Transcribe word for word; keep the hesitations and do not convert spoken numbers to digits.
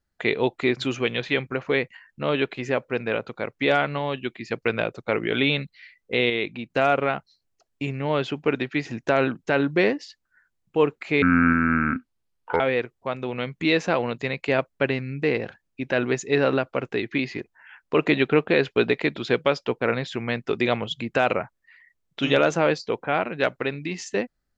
que, o que su sueño siempre fue, no, yo quise aprender a tocar piano, yo quise aprender a tocar violín, eh, guitarra, y no, es súper difícil, tal, tal vez porque, a ver, cuando uno empieza, uno tiene que aprender, y tal vez esa es la parte difícil, porque yo creo que después de que tú sepas tocar un instrumento, digamos, guitarra, tú ya Ujú. la sabes tocar, ya aprendiste,